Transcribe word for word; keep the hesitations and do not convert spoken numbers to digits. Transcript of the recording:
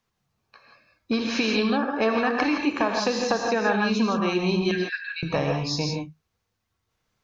Il film è una critica al sensazionalismo dei media statunitensi.